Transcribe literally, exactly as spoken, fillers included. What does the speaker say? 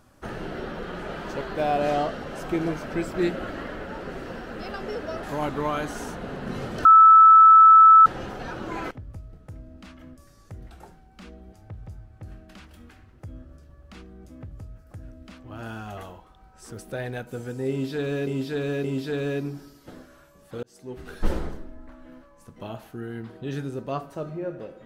Check that out. Skin looks crispy. Fried rice. Wow. So staying at the Venetian, Asian, Asian. First look. It's the bathroom. Usually there's a bathtub here, but